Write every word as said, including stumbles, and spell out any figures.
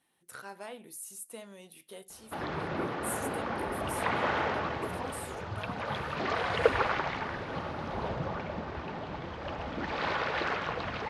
Travail, le système éducatif, donc le système professionnel en France, je parle, heu